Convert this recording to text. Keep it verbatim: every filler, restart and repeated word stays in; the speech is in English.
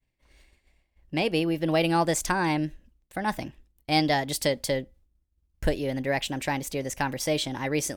maybe we've been waiting all this time for nothing. And uh, just to, to put you in the direction I'm trying to steer this conversation, I recently